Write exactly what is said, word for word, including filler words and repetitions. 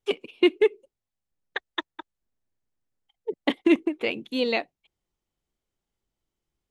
Tranquila.